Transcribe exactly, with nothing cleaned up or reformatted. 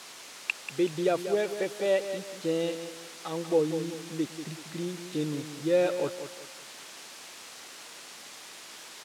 Bediafuɛ fɛfɛ itsɛ angbɔyi le krikri tsenu yɛ ɔt.